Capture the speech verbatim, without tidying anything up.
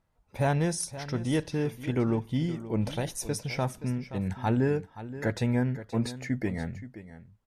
Pernice studierte Philologie und Rechtswissenschaften in Halle, Göttingen und Tübingen.